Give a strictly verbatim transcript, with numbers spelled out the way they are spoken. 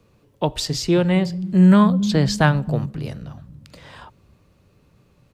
obsesiones no se están cumpliendo.